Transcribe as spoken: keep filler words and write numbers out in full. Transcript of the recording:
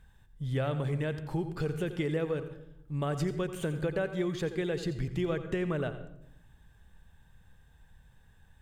या महिन्यात खूप खर्च केल्यावर माझी पत संकटात येऊ शकेल अशी भीती वाटते मला.